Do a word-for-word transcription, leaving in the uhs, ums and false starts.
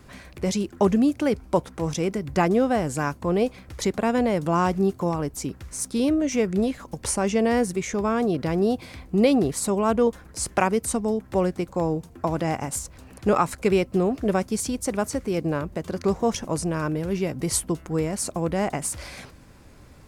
kteří odmítli podpořit daňové zákony připravené vládní koalicí s tím, že v nich obsažené zvyšování daní není v souladu s pravicovou politikou O D S. No a v květnu dva tisíce dvacet jedna Petr Tluchoř oznámil, že vystupuje z O D S.